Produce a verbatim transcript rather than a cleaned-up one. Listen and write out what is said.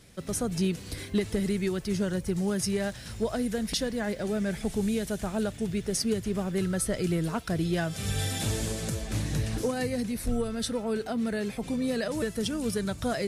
التصدي للتهريب والتجارة الموازية، وأيضا في شارع أوامر حكومية تتعلق بتسوية بعض المسائل العقارية. ويهدف مشروع الأمر الحكومي الأول تجاوز النقائص